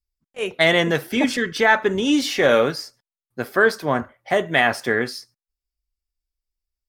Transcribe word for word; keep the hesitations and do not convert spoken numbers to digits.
Hey. And in the future Japanese shows, the first one, Headmasters,